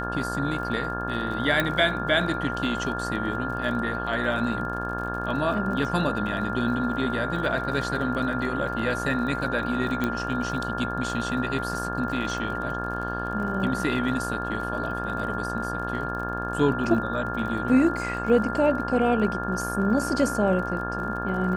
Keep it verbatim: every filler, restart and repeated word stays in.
Kesinlikle. Ee, yani ben ben de Türkiye'yi çok seviyorum. Hem de hayranıyım. Ama Evet. yapamadım yani. Döndüm buraya geldim ve arkadaşlarım bana diyorlar ki ya sen ne kadar ileri görüşlüymüşsün ki gitmişsin. Şimdi hepsi sıkıntı yaşıyorlar. Ya. Kimisi evini satıyor falan filan, arabasını satıyor. Zor Çok durumdalar biliyorum. büyük, radikal bir kararla gitmişsin. Nasıl cesaret ettin? Yani